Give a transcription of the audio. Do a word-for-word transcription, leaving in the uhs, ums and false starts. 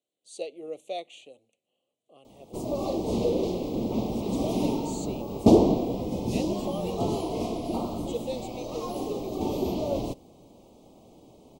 Set your affection on heaven. That's what we seek and find. Sometimes people